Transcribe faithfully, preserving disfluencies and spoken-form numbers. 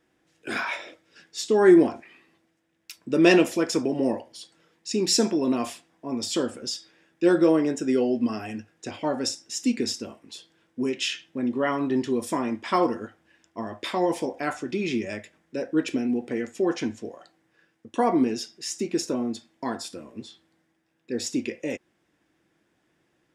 Story one. The men of flexible morals. Seems simple enough on the surface. They're going into the old mine to harvest Sticha stones, which, when ground into a fine powder, are a powerful aphrodisiac that rich men will pay a fortune for. The problem is, Sticha stones aren't stones. They're Sticha eggs.